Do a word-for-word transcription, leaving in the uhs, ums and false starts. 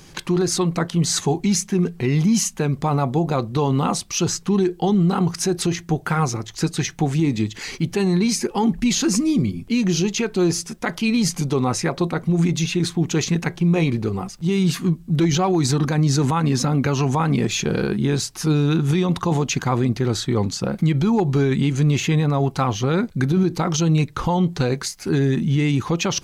które są takim swoistym listem Pana Boga do nas, przez który On nam chce coś pokazać, chce coś powiedzieć. I ten list On pisze z nimi. Ich życie to jest taki list do nas. Ja to tak mówię dzisiaj współcześnie, taki mail do nas. Jej dojrzałość, zorganizowanie, zaangażowanie się jest wyjątkowo ciekawe, interesujące. Nie byłoby jej wyniesienia na ołtarze, gdyby także nie kontekst jej chociaż